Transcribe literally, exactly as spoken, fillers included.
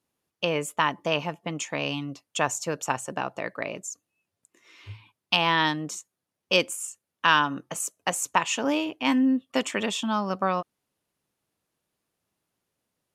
is that they have been trained just to obsess about their grades. And it's um, especially in the traditional liberal